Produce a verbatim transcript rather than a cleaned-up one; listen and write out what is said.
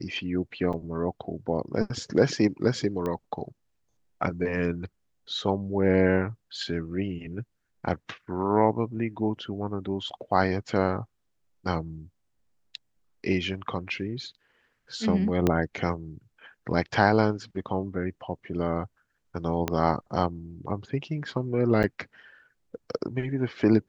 Ethiopia or Morocco, but let's let's say let's say Morocco, and then somewhere serene, I'd probably go to one of those quieter um Asian countries, somewhere mm-hmm. like um like Thailand's become very popular and all that. Um, I'm thinking somewhere like maybe the Philippines.